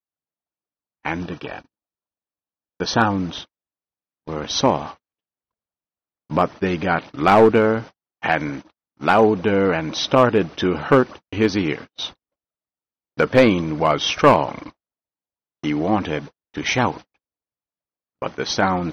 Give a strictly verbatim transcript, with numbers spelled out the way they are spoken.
and again. The sounds were soft, but they got louder and louder and started to hurt his ears. The pain was strong. He wanted to shout, but the sounds